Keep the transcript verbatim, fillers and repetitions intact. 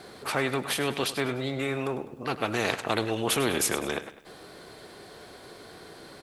解読しようとしてる人間の中ね、あれも面白いですよね。